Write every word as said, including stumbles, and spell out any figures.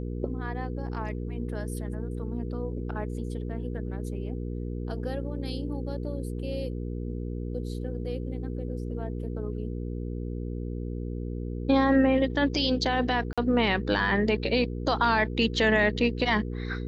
तुम्हारा अगर आर्ट में इंटरेस्ट है ना, तो तुम्हें तो आर्ट टीचर का ही करना चाहिए। अगर वो नहीं होगा तो उसके कुछ तो देख लेना, फिर उसके बाद क्या करोगी? यार मेरे तो तीन चार बैकअप में है प्लान। देख, एक तो आर्ट टीचर है, ठीक है,